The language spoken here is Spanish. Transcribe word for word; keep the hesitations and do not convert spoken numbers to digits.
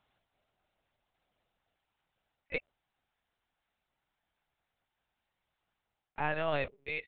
Ah, no, es, es